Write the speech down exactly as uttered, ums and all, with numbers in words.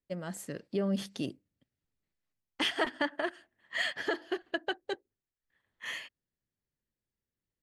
てます。よんひき。